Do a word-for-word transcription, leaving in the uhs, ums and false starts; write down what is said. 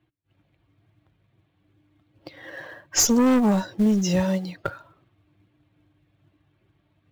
Слава Медяник.